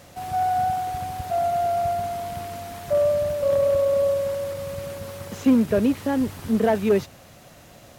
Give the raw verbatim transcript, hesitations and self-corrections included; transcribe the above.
Sintonizan Radio España.